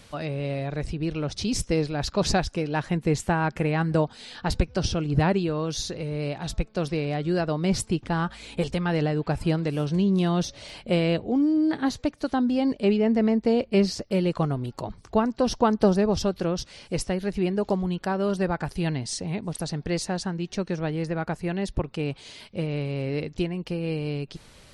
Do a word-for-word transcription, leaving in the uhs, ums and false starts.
eh, recibir los chistes, las cosas que la gente está creando, aspectos solidarios, eh, aspectos de ayuda doméstica, el tema de la educación de los niños. Eh, un aspecto también, evidentemente, es el económico. ¿Cuántos, cuántos de vosotros estáis recibiendo comunicados de vacaciones? ¿eh? Vuestras empresas han dicho que os vayáis de vacaciones porque eh, tienen que